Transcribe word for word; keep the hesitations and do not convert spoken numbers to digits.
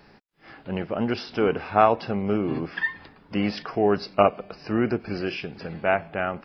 and you've understood how to move these chords up through the positions and back down